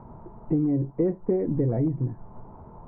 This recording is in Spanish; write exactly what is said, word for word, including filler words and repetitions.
en el este de la isla.